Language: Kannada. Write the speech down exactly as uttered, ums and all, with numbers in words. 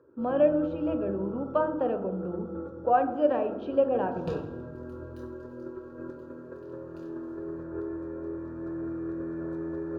ಮರಳು ಶಿಲೆಗಳು ರೂಪಾಂತರಗೊಂಡು ಕ್ವಾರ್ಟ್ಜರೈಟ್ ಶಿಲೆಗಳಾಗಿವೆ.